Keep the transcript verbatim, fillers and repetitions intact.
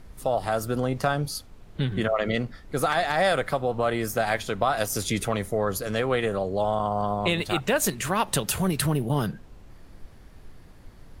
fall has been lead times. Mm-hmm. You know what I mean? Because I, I had a couple of buddies that actually bought S S G twenty-fours, and they waited a long and time. And it doesn't drop till twenty twenty-one.